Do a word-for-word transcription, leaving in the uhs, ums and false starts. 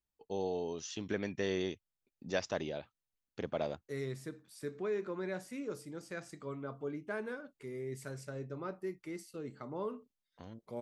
o simplemente ya estaría preparada? Eh, se, se puede comer así o si no se hace con napolitana, que es salsa de tomate, queso y jamón, Ah, con